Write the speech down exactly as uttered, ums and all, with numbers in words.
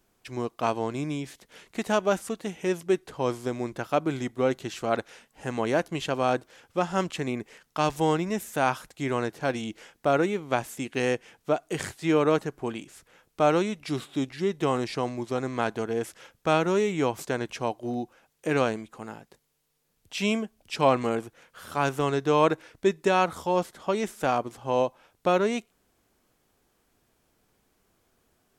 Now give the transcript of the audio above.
مجموع قوانینی است که توسط حزب تازه منتخب لیبرال کشور حمایت می شود و همچنین قوانین سختگیرانه تری برای وثیقه و اختیارات پلیس، برای جستجوی دانش آموزان مدارس برای یافتن چاقو ارائه می کند. جیم چالمرز، خزانه‌دار، به درخواست‌های سبزها برای